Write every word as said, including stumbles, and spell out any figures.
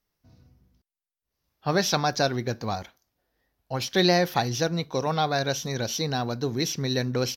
હવે સમાચાર વિગતવાર. ઓસ્ટ્રેલિયાએ ફાઇઝરની કોરોના વાયરસની રસીના વધુ વીસ મિલિયન ડોઝ